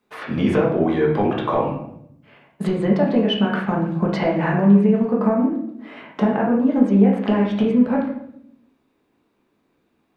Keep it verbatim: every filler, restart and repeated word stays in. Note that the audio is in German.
lisaboje punkt com. Sie sind auf den Geschmack von Hotelharmonisierung gekommen? Dann abonnieren Sie jetzt gleich diesen Podcast.